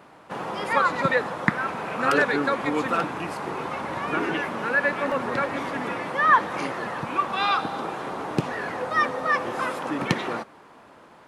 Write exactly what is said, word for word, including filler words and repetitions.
Zobaczyć na lewej, całkiem przy nim. Na lewej pomocy, całkiem przy nim.